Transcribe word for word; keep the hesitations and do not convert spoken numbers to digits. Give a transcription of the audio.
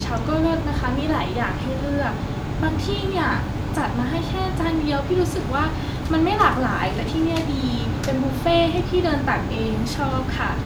ชาวก็เลิศนะคะมีหลายอย่างให้เลือกบางที่เนี่ยจัดมาให้แค่จานเดียวพี่รู้สึกว่ามันไม่หลากหลายแต่ที่เนี่ยดีเป็นบุฟเฟ่ให้พี่เดินตักเองชอบค่ะ